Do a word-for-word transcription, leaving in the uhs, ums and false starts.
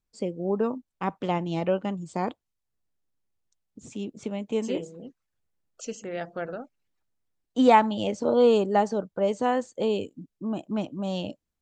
seguro a planear, organizar. ¿Sí, sí me entiendes? Sí, sí, sí, de acuerdo. Y a mí eso de las sorpresas eh, me, me, me,